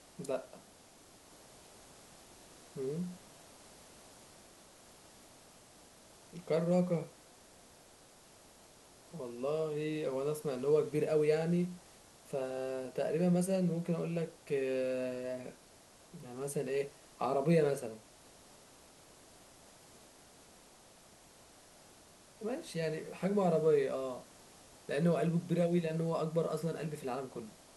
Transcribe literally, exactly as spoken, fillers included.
لا. مم. كراكة. والله هو انا اسمع ان هو كبير قوي يعني. فتقريبا مثلا ممكن اقول لك آه، يعني مثلا ايه، عربية مثلا. ماشي يعني حجمه عربية اه. لانه قلبه كبير قوي، لانه هو اكبر اصلا قلب في العالم كله.